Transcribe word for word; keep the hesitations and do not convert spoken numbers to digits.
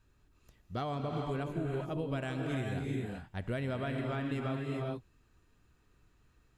bawamba mutola kubo abo barangirira atwani babandi bande bagu